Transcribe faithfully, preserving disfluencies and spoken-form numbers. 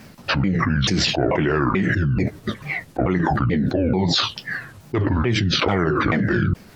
to increase its popularity in public opinion polls. The petition's direct campaign